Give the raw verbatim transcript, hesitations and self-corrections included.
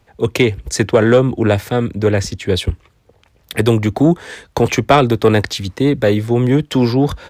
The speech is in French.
Ok, c'est toi l'homme ou la femme de la situation. Et donc du coup, quand tu parles de ton activité, bah, il vaut mieux toujours